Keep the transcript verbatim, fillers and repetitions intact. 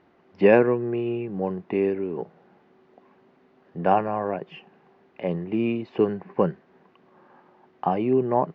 Jeremy Monteiro, Danaraj and Lee Shu Fen. Are you not